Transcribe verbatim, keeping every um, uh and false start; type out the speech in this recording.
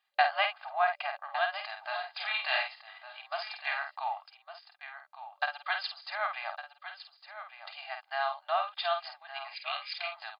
At length the white cat reminded him that in three days he must appear at court. He must appear at court. And the prince was terribly up. And the prince was terribly up. He had now no chance of winning his king's kingdom